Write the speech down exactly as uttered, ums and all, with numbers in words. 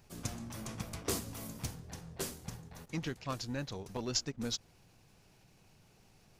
Intercontinental ballistic missile.